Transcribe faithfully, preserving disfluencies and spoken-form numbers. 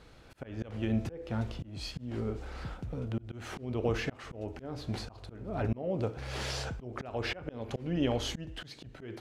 Pfizer-BioNTech, hein, qui est ici euh, de, de fonds de recherche européens, c'est une start-up allemande. Donc la recherche, bien entendu, et ensuite tout ce qui peut être